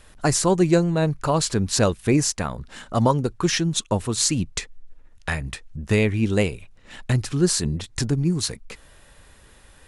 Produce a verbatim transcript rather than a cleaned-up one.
I saw the young man cast himself face down among the cushions of a seat, and there he lay and listened to the music.